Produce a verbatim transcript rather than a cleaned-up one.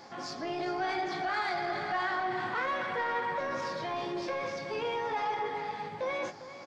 Sweeter when it's finally found. I got the strangest feeling. This